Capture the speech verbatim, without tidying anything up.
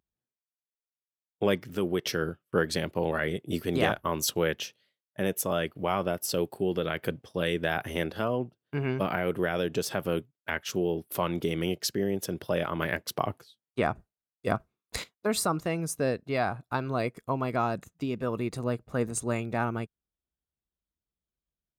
like The Witcher, for example, right? You can yeah. get on Switch, and it's like, wow, that's so cool that I could play that handheld, mm-hmm. but I would rather just have a actual fun gaming experience and play it on my Xbox. Yeah, yeah. There's some things that, yeah, I'm like, oh my god, the ability to like play this laying down on my